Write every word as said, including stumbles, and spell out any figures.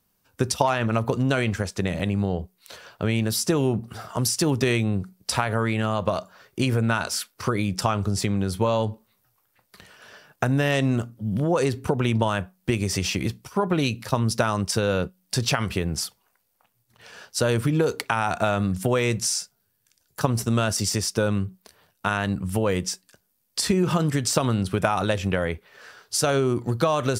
the time, and I've got no interest in it anymore. I mean, I'm still, I'm still doing Tag Arena, but even that's pretty time consuming as well. And then what is probably my biggest issue is probably comes down to, to champions. So if we look at um, Voids, come to the Mercy system, and Voids, two hundred summons without a legendary. So regardless